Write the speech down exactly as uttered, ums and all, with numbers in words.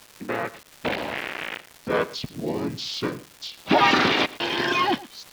Not five. That's one cent.